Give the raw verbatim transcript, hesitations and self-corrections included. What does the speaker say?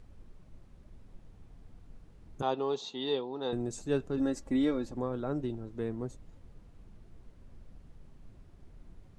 Ah, no, sí, de una. En estos días pues me escribo, estamos hablando y nos vemos.